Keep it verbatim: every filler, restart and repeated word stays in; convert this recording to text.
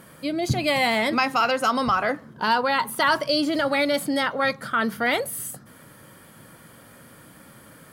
U Michigan. My father's alma mater. Uh, we're at South Asian Awareness Network Conference.